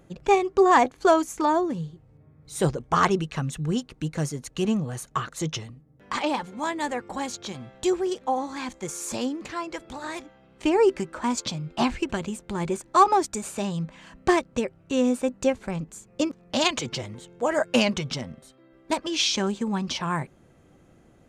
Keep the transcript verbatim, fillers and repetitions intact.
then blood flows slowly. So the body becomes weak because it's getting less oxygen. I have one other question. Do we all have the same kind of blood? Very good question. Everybody's blood is almost the same, but there is a difference. In antigens. What are antigens? Let me show you one chart.